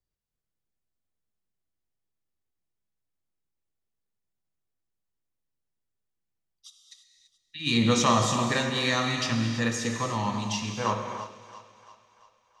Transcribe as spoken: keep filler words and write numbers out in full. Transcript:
Sì, lo so, sono grandi amici, hanno interessi economici, però